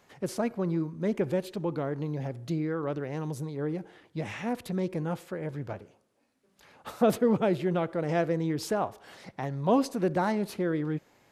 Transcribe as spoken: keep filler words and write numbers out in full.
It's like when you make a vegetable garden and you have deer or other animals in the area, you have to make enough for everybody. Otherwise, you're not going to have any yourself. And most of the dietary